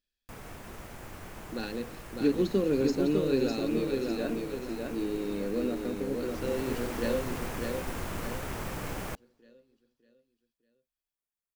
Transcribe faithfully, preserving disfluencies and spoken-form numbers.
Vale, vale. Yo justo regresando de la universidad, universidad y bueno, acá un poco cansado y resfriado, resfriado.